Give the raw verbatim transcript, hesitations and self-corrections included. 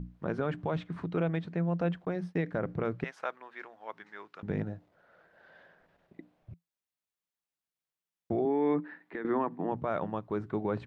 Mas é um esporte que futuramente eu tenho vontade de conhecer, cara. Pra quem sabe não vira um hobby meu também, né? Pô, quer ver uma, uma, pa- uma coisa que eu gosto